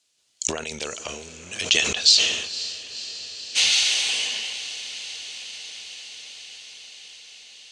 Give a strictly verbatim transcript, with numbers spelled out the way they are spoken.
running their own agendas.